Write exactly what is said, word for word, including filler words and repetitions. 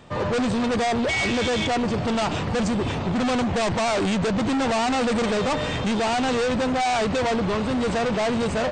Police ఉన్నతాధికారులు ఉన్నతాధికారులు చెప్తున్న పరిస్థితి. ఇప్పుడు మనం ఈ దెబ్బతిన్న వాహనాల దగ్గరికి వెళ్తాం. ఈ వాహనాలు ఏ విధంగా అయితే వాళ్ళు ధ్వంసం చేశారు, దాడి చేశారు